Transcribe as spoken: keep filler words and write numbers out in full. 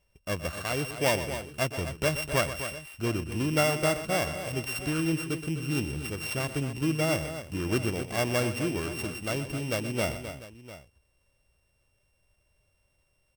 of the highest quality at the best price. Go to Blue Nile dot com and experience the convenience of shopping Blue Nile, the original online jeweler since nineteen ninety-nine.